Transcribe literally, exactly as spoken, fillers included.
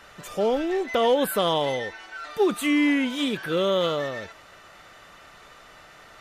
从抖擞，不拘一格。